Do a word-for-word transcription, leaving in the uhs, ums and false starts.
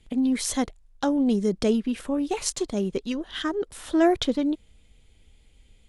And you said only the day before yesterday that you hadn't flirted and